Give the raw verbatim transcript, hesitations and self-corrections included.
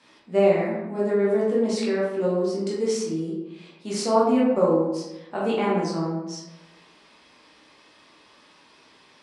There, where the river Themiscira flows into the sea, he saw the abodes of the Amazons.